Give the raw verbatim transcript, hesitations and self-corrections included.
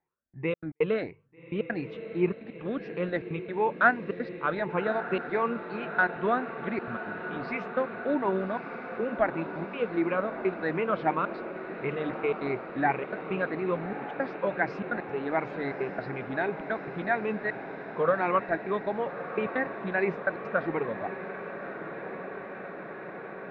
Dembélé, Pjanic y Rakitic, en definitivo, antes habían fallado De Jong y Antoine Griezmann. Insisto, uno uno, un partido muy equilibrado, de menos a más, en el que la Real Madrid ha tenido muchas ocasiones de llevarse la semifinal, pero que finalmente corona al Barça como primer finalista de esta Supercopa.